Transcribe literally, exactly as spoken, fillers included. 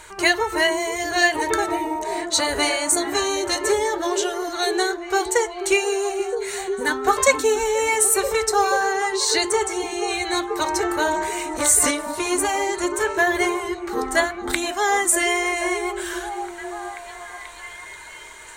Cœur ouvert à l'inconnu, j'avais envie de dire bonjour à n'importe qui, n'importe qui, et ce fut toi, je t'ai dit n'importe quoi, il suffisait de te parler pour t'apprivoiser.